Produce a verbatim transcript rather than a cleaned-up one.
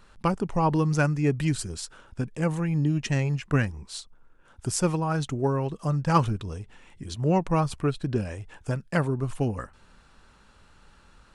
by the problems and the abuses that every new change brings. The civilized world undoubtedly is more prosperous today than ever before.